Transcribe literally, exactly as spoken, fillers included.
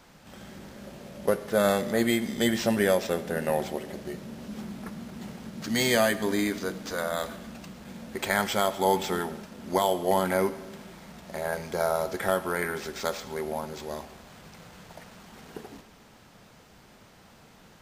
But uh, maybe maybe somebody else out there knows what it could be. To me, I believe that uh, the camshaft lobes are well worn out, and uh, the carburetor is excessively worn as well.